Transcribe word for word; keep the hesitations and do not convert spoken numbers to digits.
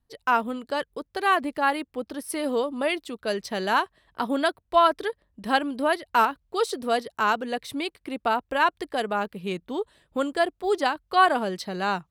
आ हुनकर उत्तराधिकारी पुत्र सेहो मरि चुकल छलाह आ हुनक पौत्र धर्मध्वज आ कुशध्वज आब लक्ष्मीक कृपा प्राप्त करबाक हेतु हुनकर पूजा कऽ रहल छलाह।